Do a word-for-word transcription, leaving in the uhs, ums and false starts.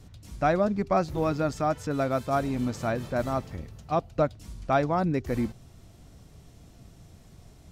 Taiwan के पास दो हज़ार सात से लगातार ये मिसाइल तैनात हैं। अब तक ताइवान ने करीब